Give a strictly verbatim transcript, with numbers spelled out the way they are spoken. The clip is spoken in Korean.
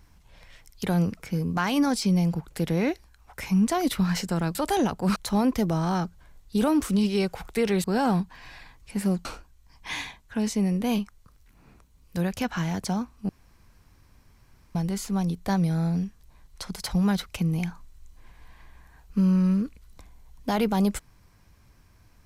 이런 그 마이너 진행곡들을 굉장히 좋아하시더라고요. 써달라고. 저한테 막 이런 분위기의 곡들을 써요. 계속 그러시는데 노력해봐야죠. 뭐 만들 수만 있다면 저도 정말 좋겠네요. 음, 날이 많이